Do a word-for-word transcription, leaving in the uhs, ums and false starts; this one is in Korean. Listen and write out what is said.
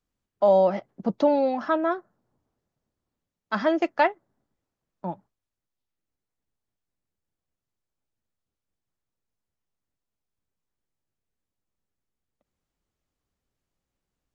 어, 해- 보통 하나? 아, 한 색깔? 어.